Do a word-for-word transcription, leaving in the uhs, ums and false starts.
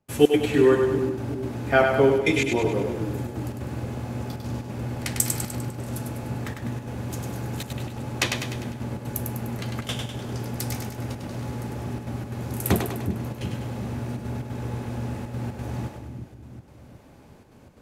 fully cured Hapco H logo.